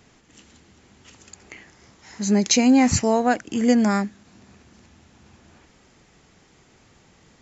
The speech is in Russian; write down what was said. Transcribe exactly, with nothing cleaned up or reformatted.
значение слова илина